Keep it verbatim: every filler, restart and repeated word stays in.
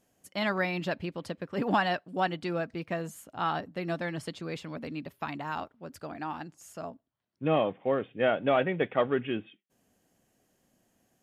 in a range that people typically want to want to do it because uh, they know they're in a situation where they need to find out what's going on. So no, of course. Yeah, no, I think the coverage is